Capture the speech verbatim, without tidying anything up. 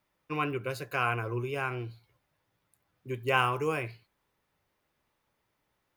วันหยุดราชการอะรู้หรือยัง? หยุดยาวด้วย